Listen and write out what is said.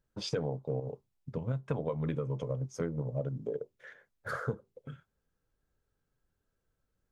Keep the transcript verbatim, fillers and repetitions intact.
しても、こう、どうやってもこれ無理だぞとかね、そういうのもあるんで、